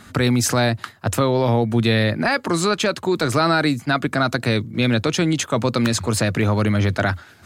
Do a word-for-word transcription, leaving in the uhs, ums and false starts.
priemysle a tvojou úlohou bude najprv zo začiatku tak zlanáriť napríklad na také jemné točeničko a potom neskôr sa aj prihovoríme, že teda